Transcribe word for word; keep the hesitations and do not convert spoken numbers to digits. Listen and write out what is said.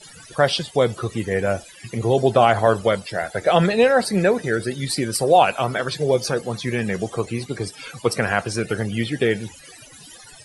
precious web cookie data, and global diehard web traffic. Um, an interesting note here is that you see this a lot. Um, every single website wants you to enable cookies because what's going to happen is that they're going to use your data